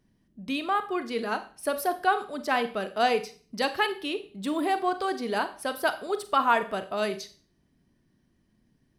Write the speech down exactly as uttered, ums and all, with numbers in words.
दीमापुर जिला सबसँ कम ऊँचाई पर अछि जखन कि ज़ुहेंबोतो जिला सबसँ ऊँच पहाड़ पर अछि।